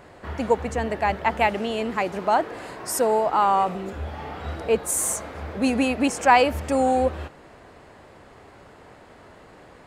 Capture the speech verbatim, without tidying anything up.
The Gopichand Academy in Hyderabad. So um, it's we, we, we strive to